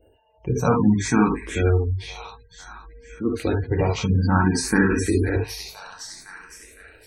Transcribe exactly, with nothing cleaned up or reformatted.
That's how we shoot. Um, looks like production design is fairly serious.